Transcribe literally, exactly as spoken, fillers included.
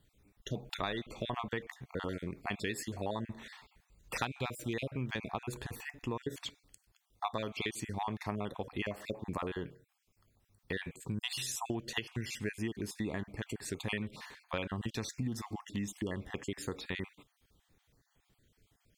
Top drei Cornerback, äh, ein J C Horn, kann das werden, wenn alles perfekt läuft. Aber J C Horn kann halt auch eher floppen, weil er nicht so technisch versiert ist wie ein Patrick Surtain, weil er noch nicht das Spiel so gut liest wie ein Patrick Surtain.